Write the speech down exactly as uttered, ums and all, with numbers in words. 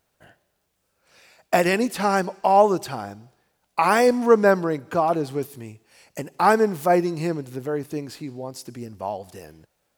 At any time, all the time, I'm remembering God is with me, and I'm inviting him into the very things he wants to be involved in.